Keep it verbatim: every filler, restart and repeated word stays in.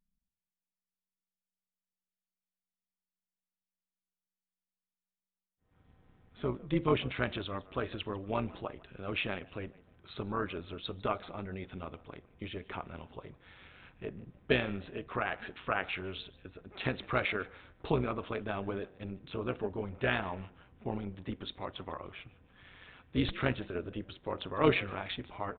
So deep ocean trenches are places where one plate, an oceanic plate, submerges or subducts underneath another plate, usually a continental plate. It bends, it cracks, it fractures, it's intense pressure pulling the other plate down with it, and so therefore going down, forming the deepest parts of our ocean. These trenches that are the deepest parts of our ocean are actually part